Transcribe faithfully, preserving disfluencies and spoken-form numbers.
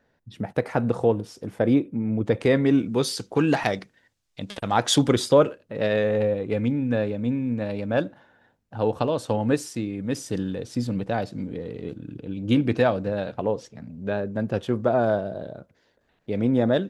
مش محتاج حد خالص، الفريق متكامل، بص كل حاجة. انت معاك سوبر ستار، آه، يمين يمين يمال. هو خلاص، هو ميسي ميسي السيزون بتاع الجيل بتاعه ده خلاص يعني. ده ده انت هتشوف بقى يمين يمال